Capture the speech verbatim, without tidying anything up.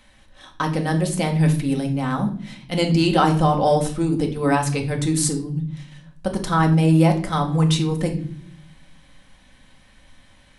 I can understand her feeling now, and indeed I thought all through that you were asking her too soon. But the time may yet come when she will think...